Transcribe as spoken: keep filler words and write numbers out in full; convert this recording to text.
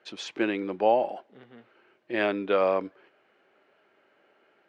of spinning the ball. Mm-hmm. And um,